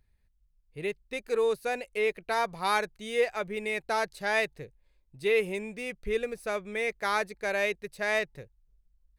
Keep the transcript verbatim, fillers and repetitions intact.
हृतिक रोशन एक टा भारतीय अभिनेता छथि जे हिन्दी फिल्मसबमे काज करैत छथि।